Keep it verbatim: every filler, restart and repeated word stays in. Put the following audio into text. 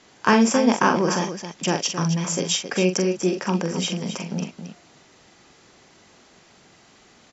I understand that artworks are judged on message, creativity, composition and technique.